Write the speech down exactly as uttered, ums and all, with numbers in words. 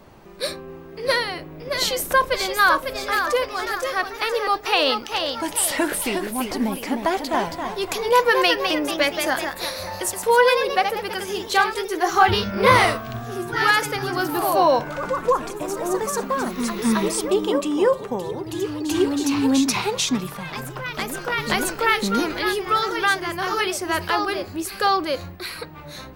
No, no. She's suffered She's enough. Suffered enough. I don't want her to have any more pain. pain. But Sophie, we want to make her better. You can never make things better. Is Paul any better because he jumped into the holly? No! He's worse than he was before. What is all this about? I'm speaking to you, Paul. Do you, do you intentionally fail? I scratched, I scratched him and he rolled around in the holly so that I wouldn't be scolded.